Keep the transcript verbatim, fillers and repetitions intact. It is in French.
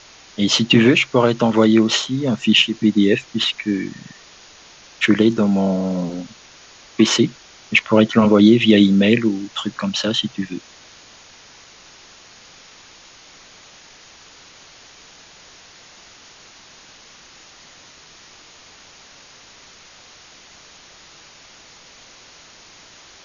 Et si tu veux, je pourrais t'envoyer aussi un fichier P D F puisque je l'ai dans mon P C. Je pourrais te l'envoyer via email ou truc comme ça si tu veux.